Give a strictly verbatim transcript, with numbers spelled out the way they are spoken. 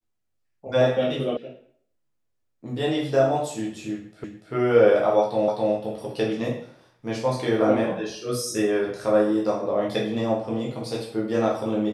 Ben, bien, bien évidemment, tu, tu peux tu peux, euh, avoir ton, ton, ton propre cabinet, mais je pense que la meilleure des choses, c'est euh, travailler dans, dans un cabinet en premier, comme ça tu peux bien apprendre le métier.